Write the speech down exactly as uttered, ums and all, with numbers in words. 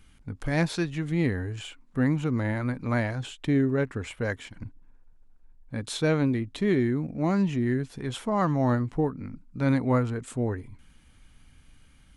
The passage of years brings a man at last to retrospection. At seventy-two, one's youth is far more important than it was at forty.